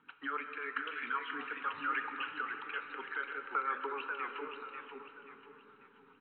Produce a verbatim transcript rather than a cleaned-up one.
Говорите, като финансовите партньори, които подкрепят българския футбол.